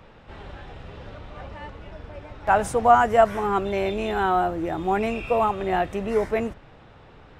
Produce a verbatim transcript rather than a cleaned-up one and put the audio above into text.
कल सुबह जब हमने मॉर्निंग को हमने टीवी ओपन